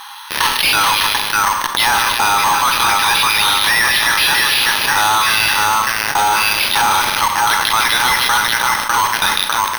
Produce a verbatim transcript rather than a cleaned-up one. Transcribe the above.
So, so, yeah, um, unfortunately, this was the video description. Um, um, um, yeah, I hope you find a good home friend. Well, thanks.